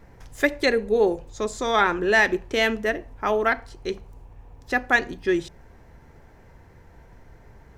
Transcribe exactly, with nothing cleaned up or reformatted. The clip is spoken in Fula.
feccere goo so sowam laabi temdere hawrat e capanɗe joyi